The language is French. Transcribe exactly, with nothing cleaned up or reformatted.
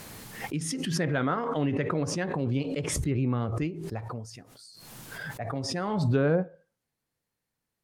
Et si tout simplement, on était conscient qu'on vient expérimenter la conscience. La conscience de